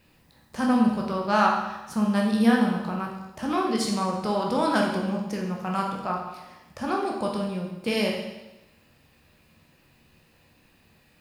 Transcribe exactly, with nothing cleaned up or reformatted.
頼むことがそんなに嫌なのかな、頼んでしまうとどうなると思ってるのかなとか、頼むことによって